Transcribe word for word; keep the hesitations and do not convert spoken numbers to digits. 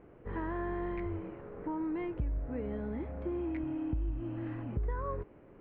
I will make it real indeed. Don't